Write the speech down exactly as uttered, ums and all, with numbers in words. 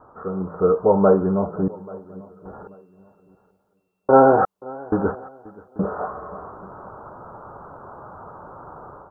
And, uh, well, maybe not. Uh,